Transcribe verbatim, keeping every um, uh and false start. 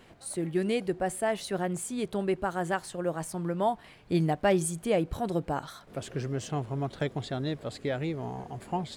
Ce Lyonnais de passage sur Annecy est tombé par hasard sur le rassemblement et il n'a pas hésité à y prendre part. Parce que je me sens vraiment très concerné par ce qui arrive en, en France.